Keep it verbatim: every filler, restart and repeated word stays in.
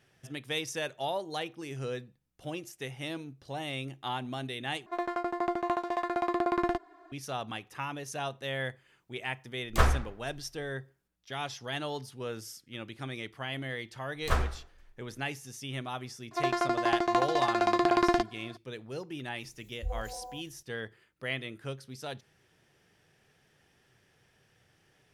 As McVay said, all likelihood points to him playing on Monday night. We saw Mike Thomas out there. We activated Nsimba Webster. Josh Reynolds was, you know, becoming a primary target, which it was nice to see him obviously take some of that role on in the past two games, but it will be nice to get our speedster, Brandin Cooks. We saw